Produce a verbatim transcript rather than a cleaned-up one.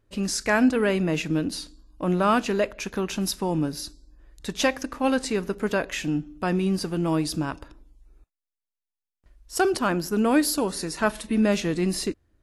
taking scanned array measurements on large electrical transformers to check the quality of the production by means of a noise map. Sometimes the noise sources have to be measured in situ.